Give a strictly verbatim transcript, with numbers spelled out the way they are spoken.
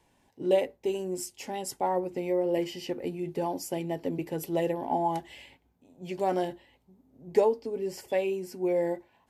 let things transpire within your relationship and you don't say nothing, because later on you're going to go through this phase where